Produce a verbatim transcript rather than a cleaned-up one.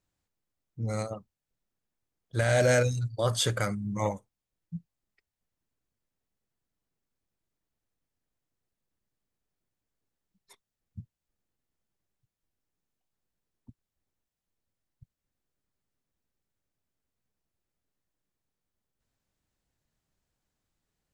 آه. لا لا لا، الماتش كان نار.